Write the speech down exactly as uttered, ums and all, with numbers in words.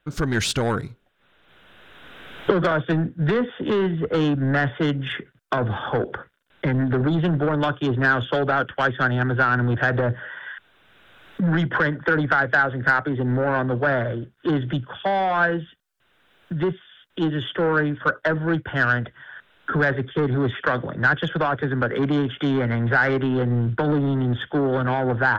from your story? Look, Austin, this is a message of hope. And the reason Born Lucky is now sold out twice on Amazon, and we've had to reprint thirty-five thousand copies and more on the way, is because this is a story for every parent who has a kid who is struggling, not just with autism, but A D H D and anxiety and bullying in school and all of that.